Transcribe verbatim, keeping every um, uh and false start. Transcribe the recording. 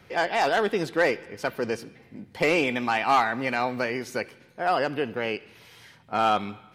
yeah, everything's great, except for this pain in my arm, you know, but he's like, oh, I'm doing great. Um,